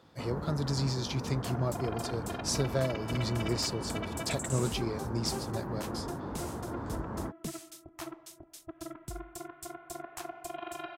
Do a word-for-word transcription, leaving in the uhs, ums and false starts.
Here, what kinds of diseases do you think you might be able to surveil using this sort of technology and these sorts of networks?